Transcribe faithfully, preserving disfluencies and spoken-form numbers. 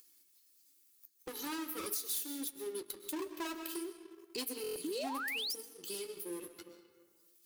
Behalve it seisoensbûne taptoeplakjen, iedere heale kwitte gjin wurk.